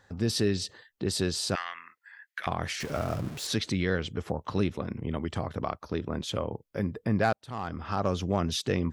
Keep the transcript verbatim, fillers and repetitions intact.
This is this is some, gosh, um, sixty years before Cleveland. You know, we talked about Cleveland. So, and in that time, how does one stay